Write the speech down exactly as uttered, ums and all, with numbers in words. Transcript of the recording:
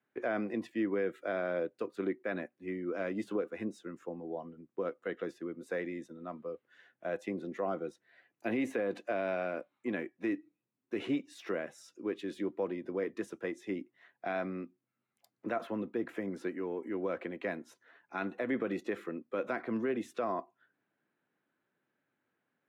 Um, interview with uh, Doctor Luke Bennett, who uh, used to work for Hintsa in Formula One and worked very closely with Mercedes and a number of uh, teams and drivers. And he said, uh, you know, the the heat stress, which is your body, the way it dissipates heat, um, that's one of the big things that you're you're working against. And everybody's different, but that can really start